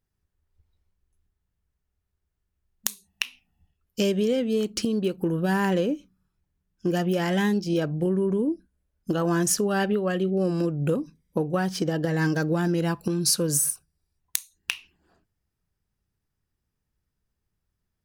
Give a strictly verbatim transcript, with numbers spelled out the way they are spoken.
Ebire byetimbye ku lubaale nga bya langi ya bbululu nga wansi waabyo waliwo omuddo ogwa kiragala nga gwamera ku nsozi.